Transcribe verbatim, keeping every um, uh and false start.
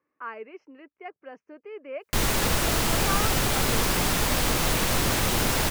Irish नृत्यक प्रस्तुति देखि